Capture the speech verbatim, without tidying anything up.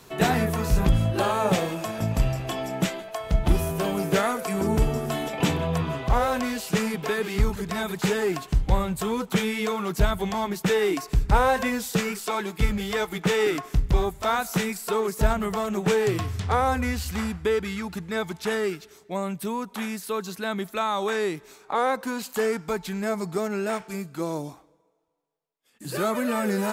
Dying for some love, with or without you. Honestly, baby, you could never change. One, two, three, oh, no time for more mistakes. Hide and seek, all you give me every day. Four, five, six, so it's time to run away. Honestly, baby, you could never change. One, two, three, so just let me fly away. I could stay, but you're never gonna let me go. Is every lonely